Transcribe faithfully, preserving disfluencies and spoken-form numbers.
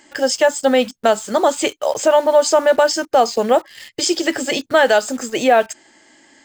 arkadaşken sinemaya gitmezsin ama se- sen ondan hoşlanmaya başladıktan sonra bir şekilde kızı ikna edersin. Kız da iyi artık